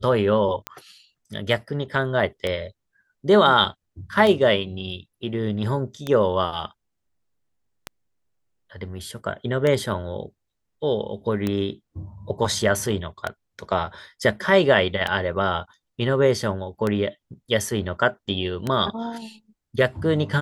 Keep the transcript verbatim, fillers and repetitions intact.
問いを逆に考えて、では、海外にいる日本企業は、あでも一緒か、イノベーションを、を起こり、起こしやすいのかとか、じゃあ海外であれば、イノベーションを起こりやすいのかっていう、まあ、逆に考